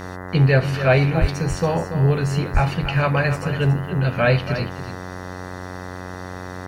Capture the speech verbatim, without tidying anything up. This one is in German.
In der Freiluftsaison wurde sie Afrikameisterin und erreichte den